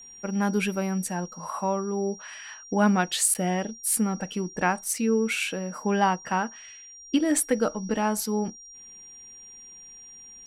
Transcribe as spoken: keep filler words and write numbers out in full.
nadużywający alkoholu, łamacz serc, no taki utracjusz, y, hulaka. Ile z tego obrazu